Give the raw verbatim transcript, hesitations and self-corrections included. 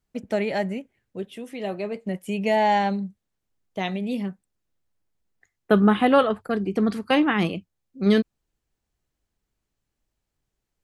بالطريقة دي وتشوفي لو جابت نتيجة تعمليها. طب ما حلوة الافكار دي، طب ما تفكري معايا.